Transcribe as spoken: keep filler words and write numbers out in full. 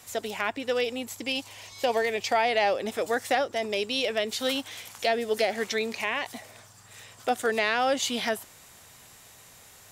still be happy the way it needs to be. So we're going to try it out, and if it works out, then maybe eventually Gabby will get her dream cat. But for now, she has